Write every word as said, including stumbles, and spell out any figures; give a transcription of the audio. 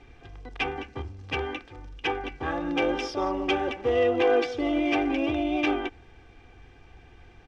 And the song that they were singing